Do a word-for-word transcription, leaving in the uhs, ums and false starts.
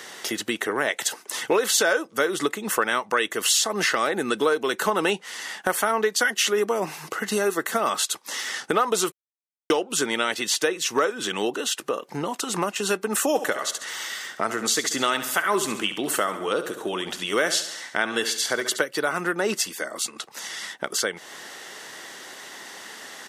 to be correct. Well, if so, those looking for an outbreak of sunshine in the global economy have found it's actually, well, pretty overcast. The numbers of jobs in the United States rose in August, but not as much as had been forecast. one hundred sixty-nine thousand people found work, according to the U S. Analysts had expected one hundred eighty thousand. At the same